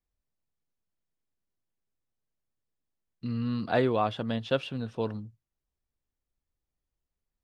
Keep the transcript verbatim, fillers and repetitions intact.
امم ايوه، عشان ما ينشفش من الفرن.